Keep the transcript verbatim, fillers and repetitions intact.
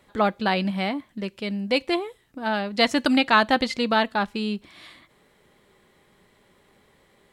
Plot line है, लेकिन देखते हैं। जैसे तुमने कहा था पिछली बार, काफ़ी